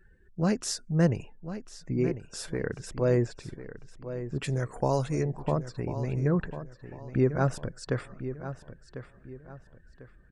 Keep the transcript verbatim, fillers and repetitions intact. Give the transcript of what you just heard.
Lights many, lights the eighth sphere displays to you, which in their quality and quantity may noted be of aspects different.